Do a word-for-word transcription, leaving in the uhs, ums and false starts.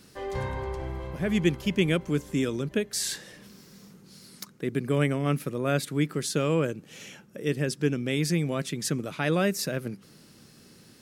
Have you been keeping up with the Olympics? They've been going on for the last week or so, and it has been amazing watching some of the highlights. I haven't